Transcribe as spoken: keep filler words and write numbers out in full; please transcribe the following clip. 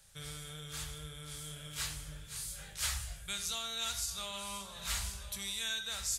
بذار دستا توی دست